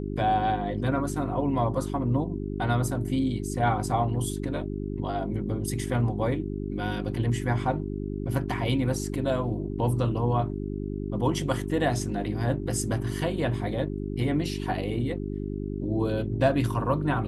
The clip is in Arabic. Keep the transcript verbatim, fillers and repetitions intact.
فان انا مثلا اول ما بصحى من النوم، انا مثلا في ساعه ساعه ونص كده ما ما بمسكش فيها الموبايل، ما بكلمش فيها حد، بفتح عيني بس كده وبفضل اللي هو، ما بقولش بخترع سيناريوهات، بس بتخيل حاجات هي مش حقيقيه، وده بيخرجني عن